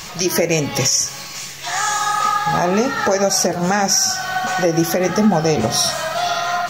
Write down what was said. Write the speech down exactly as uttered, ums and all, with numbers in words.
diferentes, ¿vale? Puedo hacer más de diferentes modelos.